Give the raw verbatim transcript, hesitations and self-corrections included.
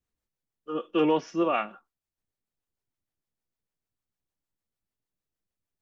俄俄罗斯吧？